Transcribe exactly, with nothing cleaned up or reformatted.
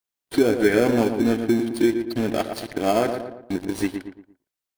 Zu erwärmen auf hundertfünfzig, hundertachtzig Grad, damit es sich